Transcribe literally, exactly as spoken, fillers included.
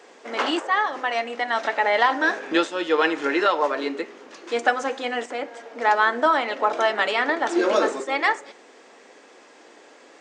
Melissa, Marianita en la otra cara del alma. Yo soy Giovanni Florido, Agua Valiente. Y estamos aquí en el set grabando en el cuarto de Mariana las últimas escenas.